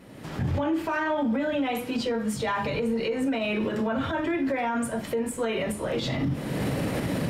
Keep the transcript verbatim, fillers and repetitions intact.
One final really nice feature of this jacket is it is made with one hundred grams of thin slate insulation.